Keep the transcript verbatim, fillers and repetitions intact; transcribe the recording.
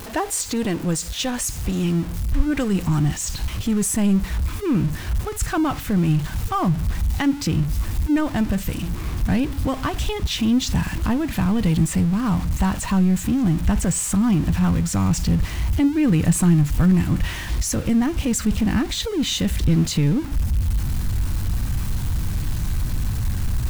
That student was just being brutally honest. He was saying, hmm, what's come up for me? Oh, empty, no empathy, right? Well, I can't change that. I would validate and say, wow, that's how you're feeling. That's a sign of how exhausted and really a sign of burnout. So in that case, we can actually shift into